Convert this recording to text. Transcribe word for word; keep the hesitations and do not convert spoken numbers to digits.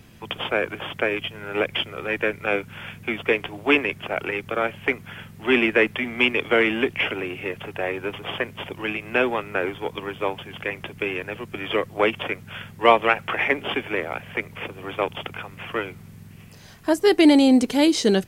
to say at this stage in an election that they don't know who's going to win exactly, but I think really they do mean it very literally here today. There's a sense that really no one knows what the result is going to be, and everybody's waiting rather apprehensively, I think, for the results to come through. Has there been any indication of